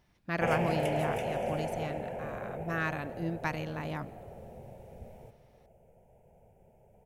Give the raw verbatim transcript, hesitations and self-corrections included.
määrärahojen ja, ja poliisien ää, määrän ympärillä. Ja